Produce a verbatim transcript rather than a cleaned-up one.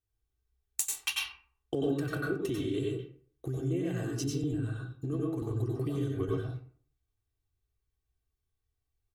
Omutaka gutiire gwine erangi ina n'omukono gurikwiragura.